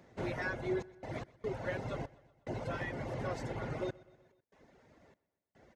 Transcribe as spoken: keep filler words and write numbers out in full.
We have used, we grant them time of customer.